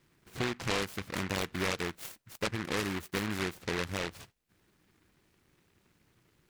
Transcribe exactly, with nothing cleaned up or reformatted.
Full course of antibiotics. Stopping early is dangerous for your health.